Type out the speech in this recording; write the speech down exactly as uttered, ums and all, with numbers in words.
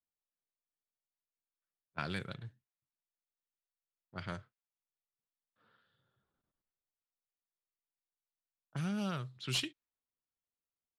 Dale, dale. Ajá. Ah, ¿sushi?